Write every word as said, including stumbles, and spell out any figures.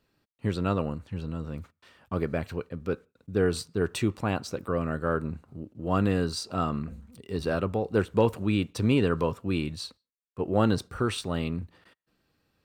Here's another one. Here's another thing. I'll get back to it, but there's there are two plants that grow in our garden. One is um, is edible. There's both weed. To me, they're both weeds, but one is purslane,